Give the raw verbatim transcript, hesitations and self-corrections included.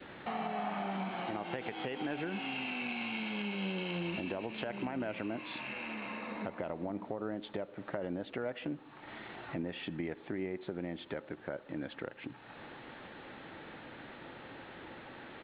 And I'll take a tape measure and double check my measurements. I've got a one quarter inch depth of cut in this direction, and this should be a three eighths of an inch depth of cut in this direction.